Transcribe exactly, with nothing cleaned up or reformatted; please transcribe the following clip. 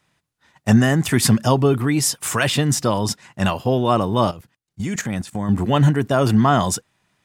And then through some elbow grease, fresh installs, and a whole lot of love, you transformed one hundred thousand miles